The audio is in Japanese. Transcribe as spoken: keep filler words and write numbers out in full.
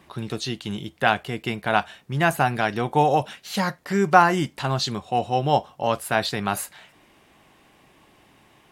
国と地域に行った経験から皆さんが旅行をひゃくばい楽しむ方法もお伝えしています。